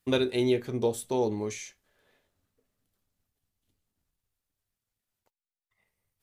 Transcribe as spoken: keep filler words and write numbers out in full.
onların en yakın dostu olmuş.